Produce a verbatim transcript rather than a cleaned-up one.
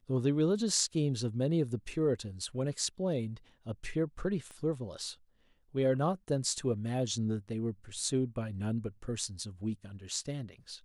though the religious schemes of many of the Puritans, when explained, appear pretty frivolous. We are not thence to imagine that they were pursued by none but persons of weak understandings.